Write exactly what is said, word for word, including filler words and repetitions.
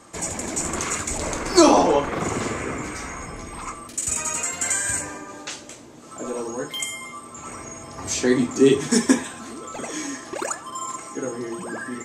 Oh, okay. I did all the work. I'm sure you did. Get over here, you